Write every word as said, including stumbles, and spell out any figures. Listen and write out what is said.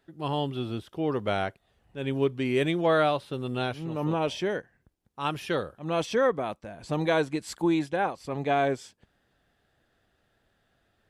Mahomes is his quarterback than he would be anywhere else in the national I'm football. Not sure. I'm sure. I'm not sure about that. Some guys get squeezed out. Some guys